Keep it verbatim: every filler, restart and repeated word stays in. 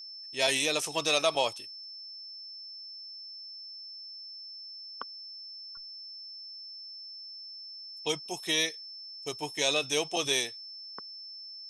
E aí ela foi condenada à morte. Foi porque foi porque ela deu poder